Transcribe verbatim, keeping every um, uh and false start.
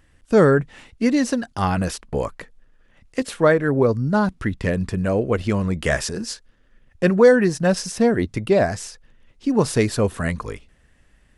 Third, it is an honest book. Its writer will not pretend to know what he only guesses, and where it is necessary to guess, he will say so frankly.